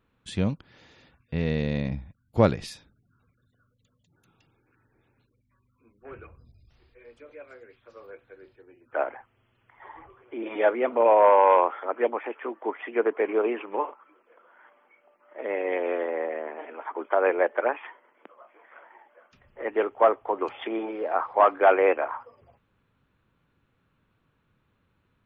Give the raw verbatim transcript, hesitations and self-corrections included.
Eh, ¿Cuál es? Bueno, eh, yo había regresado del servicio militar y habíamos habíamos hecho un cursillo de periodismo eh, en la Facultad de Letras, en el cual conocí a Juan Galera.